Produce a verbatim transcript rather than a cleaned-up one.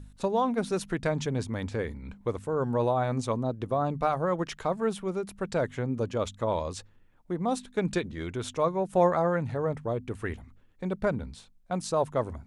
So long as this pretension is maintained, with a firm reliance on that divine power which covers with its protection the just cause, we must continue to struggle for our inherent right to freedom, independence, and self-government.